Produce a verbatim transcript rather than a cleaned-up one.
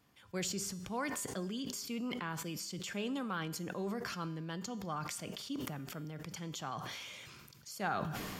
where she supports elite student athletes to train their minds and overcome the mental blocks that keep them from their potential. So,